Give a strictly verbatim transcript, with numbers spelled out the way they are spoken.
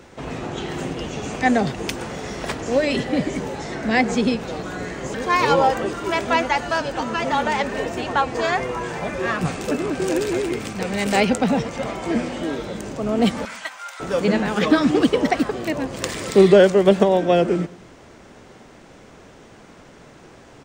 Ano? Uy, magic. Try our flat price diaper with a five dollar N T U C voucher. Dami na diaper pala. Puno na. Hindi na tayo kailangan muli diaper. Full diaper ba lang ako natin?